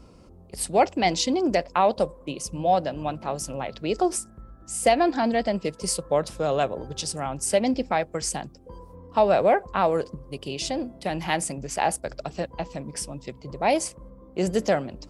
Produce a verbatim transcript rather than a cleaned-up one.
It's worth mentioning that out of these more than one thousand light vehicles, seven hundred fifty support fuel level, which is around seventy-five percent. However, our dedication to enhancing this aspect of F M X one fifty device is determined.